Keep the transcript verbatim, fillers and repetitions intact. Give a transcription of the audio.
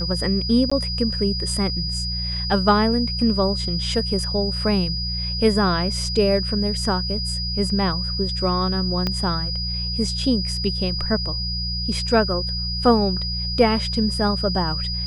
was unable to complete the sentence. A violent convulsion shook his whole frame. His eyes stared from their sockets, his mouth was drawn on one side, his cheeks became purple. He struggled, foamed, dashed himself about,